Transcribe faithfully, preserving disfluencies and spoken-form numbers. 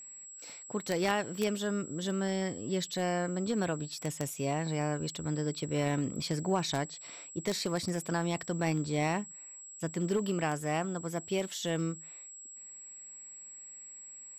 Kurczę, ja wiem, że, że my jeszcze będziemy robić te sesje, że ja jeszcze będę do ciebie się zgłaszać i też się właśnie zastanawiam, jak to będzie za tym drugim razem, no bo za pierwszym